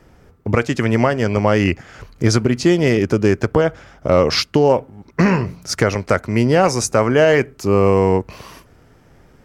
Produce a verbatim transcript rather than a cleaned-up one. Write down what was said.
обратите внимание на мои изобретения и т.д. и т.п., что, скажем так, меня заставляет